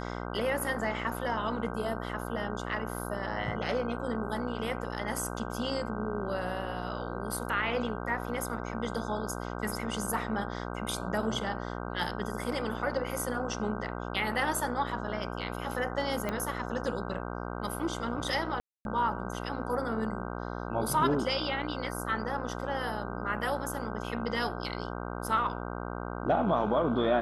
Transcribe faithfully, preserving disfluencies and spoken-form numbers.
اللي هي مثلا زي حفله عمرو دياب، حفله مش عارف آه، لايا يكن المغني، اللي هي بتبقى ناس كتير و... وصوت عالي وبتاع. في ناس ما بتحبش ده خالص، في ناس ما بتحبش الزحمه، ما بتحبش الدوشه، ما بتتخنق من الحوار ده، بتحس ان هو مش ممتع. يعني ده مثلا نوع حفلات. يعني في حفلات تانية زي مثلا حفلات الاوبرا، مفهومش ما لهمش اي مع بعض، مفيش اي مقارنه ما بينهم. وصعب مظبوط. تلاقي يعني ناس عندها مشكله مع ده ومثلا بتحب ده، يعني صعب. لا ما هو برضه يعني